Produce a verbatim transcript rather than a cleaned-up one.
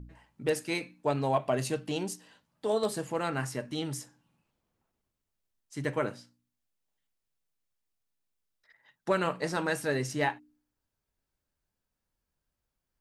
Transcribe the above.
ves que cuando apareció Teams, todos se fueron hacia Teams. ¿Sí te acuerdas? Bueno, esa maestra decía,